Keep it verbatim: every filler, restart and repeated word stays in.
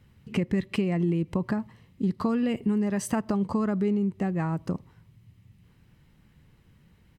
che perché all'epoca il colle non era stato ancora ben indagato.